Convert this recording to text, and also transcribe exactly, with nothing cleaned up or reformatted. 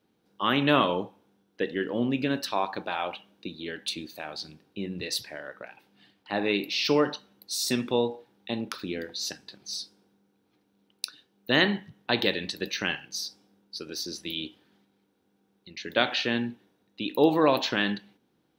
I know that you're only going to talk about the year two thousand in this paragraph. Have a short, simple, and clear sentence. Then I get into the trends. So this is the introduction. The overall trend